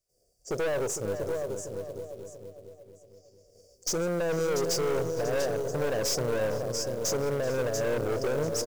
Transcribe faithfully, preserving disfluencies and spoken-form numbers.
기도하겠습니다. 주님만이 오직 나의 아픔을 아시며 주님만이 나의 모든